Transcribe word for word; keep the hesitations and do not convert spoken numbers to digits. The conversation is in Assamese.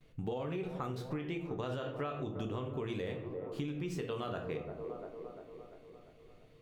বৰ্ণিল সাংস্কৃতিক শোভাযাত্ৰা উদ্বোধন কৰিলে শিল্পী চেতনা দাসে।